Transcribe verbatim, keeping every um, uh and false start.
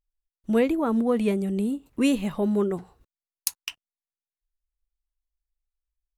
Mweri wa Muoria nyoni wi heho muno.